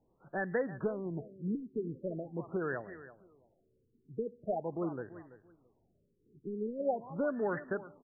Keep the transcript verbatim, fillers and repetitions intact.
and they gain nothing from it materially. They probably lose. And you watch them worship,